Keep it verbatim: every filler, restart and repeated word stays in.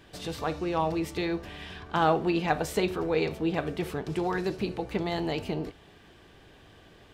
just like we always do. Uh, we have a safer way if we have a different door that people come in, they can